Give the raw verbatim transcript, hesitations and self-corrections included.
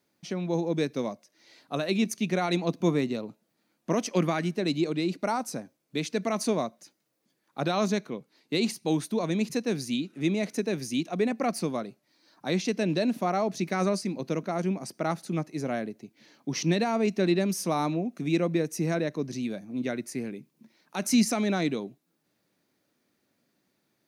našemu Bohu obětovat. Ale egyptský král jim odpověděl, proč odvádíte lidi od jejich práce? Běžte pracovat. A dál řekl, je jich spoustu a vy mi, chcete vzít, vy mi je chcete vzít, aby nepracovali. A ještě ten den farao přikázal svým otrokářům a správcům nad Izraelity. Už nedávejte lidem slámu k výrobě cihel jako dříve. Oni dělali cihly. Ať si ji sami najdou.